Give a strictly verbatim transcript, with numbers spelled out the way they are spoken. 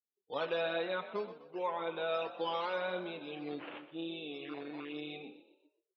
ولا يحض على طعام المسكين